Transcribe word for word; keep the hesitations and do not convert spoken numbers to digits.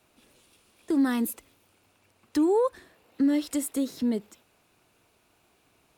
Du meinst, du möchtest dich mit